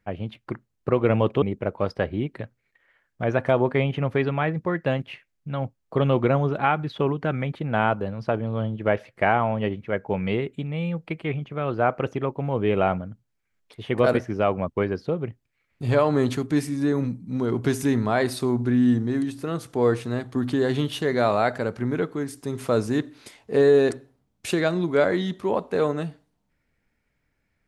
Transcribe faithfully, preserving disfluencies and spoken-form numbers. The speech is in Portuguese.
A gente cr- programou todo ir para Costa Rica, mas acabou que a gente não fez o mais importante. Não cronogramos absolutamente nada. Não sabemos onde a gente vai ficar, onde a gente vai comer e nem o que que a gente vai usar para se locomover lá, mano. Você chegou a Cara, pesquisar alguma coisa sobre? realmente eu pesquisei um, um- eu pesquisei mais sobre meio de transporte, né? Porque a gente chegar lá, cara, a primeira coisa que tem que fazer é chegar no lugar e ir pro hotel, né?